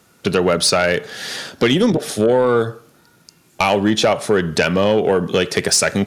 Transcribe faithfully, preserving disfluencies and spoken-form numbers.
to their website. But even before I'll reach out for a demo or like take a second